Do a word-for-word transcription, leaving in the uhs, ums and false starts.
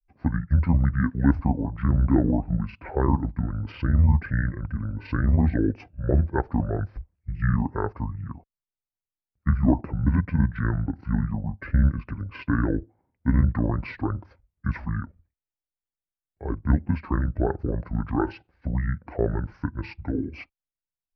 For the intermediate lifter or gym goer who is tired of doing the same routine and getting the same results month after month, year after year. If you are committed to the gym but feel your routine is getting stale, then Endurance Strength is for you. I built this training platform to address three common fitness goals.